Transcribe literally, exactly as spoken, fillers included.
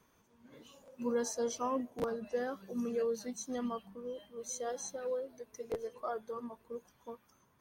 Burasa Jean Gualbert, umuyobozi w'ikinyamakuru Rushyashya we dutegereje ko aduha amakuru kuko